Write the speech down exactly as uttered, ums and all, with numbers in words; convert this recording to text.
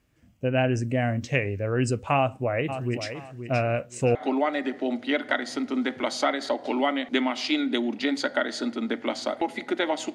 that that is a guarantee. There is a pathway to which uh, for coloane de pompieri care sunt în deplasare sau coloane de mașini de urgență care sunt în deplasare. Vor fi câteva